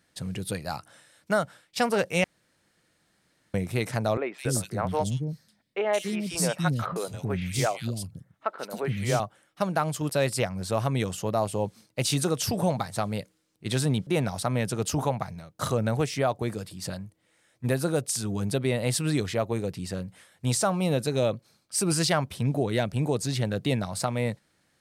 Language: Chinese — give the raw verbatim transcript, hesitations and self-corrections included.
什么就最大。那像这个 A I， 我们也可以看到类似的，比方说 A I P C 呢，它可能会需要什么？它可能会需要，他们当初在讲的时候，他们有说到说，哎，其实这个触控板上面，也就是你电脑上面的这个触控板呢，可能会需要规格提升。你的这个指纹这边，哎，是不是有需要规格提升？你上面的这个是不是像苹果一样？苹果之前的电脑上面